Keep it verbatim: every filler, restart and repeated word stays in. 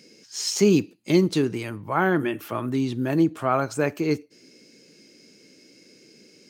seep into the environment from these many products that get